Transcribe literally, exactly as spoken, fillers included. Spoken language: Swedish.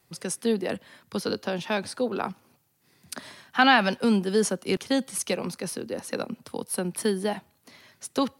studier på Södertörns högskola. Han har även undervisat i kritiska romska studier sedan tjugohundratio. Stort